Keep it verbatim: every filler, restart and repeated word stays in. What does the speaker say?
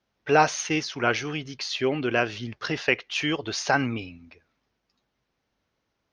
Placée sous la juridiction de la ville-préfecture de Sanming.